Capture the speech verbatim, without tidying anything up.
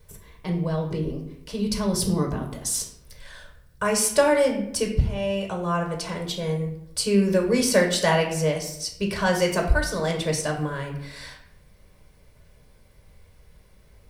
and well-being. Can you tell us more about this? I started to pay a lot of attention to the research that exists because it's a personal interest of mine.